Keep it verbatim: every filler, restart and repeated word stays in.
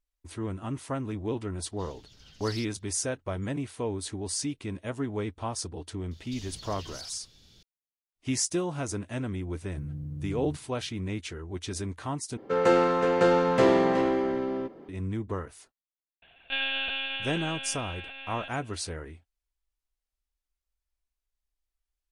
through an unfriendly wilderness world, where he is beset by many foes who will seek in every way possible to impede his progress. He still has an enemy within, the old fleshy nature which is in constant in new birth. Then outside, our adversary,